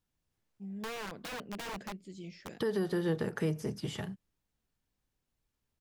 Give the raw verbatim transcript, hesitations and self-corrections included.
嗯，但但你可以自己选。对对对对对，可以自己选。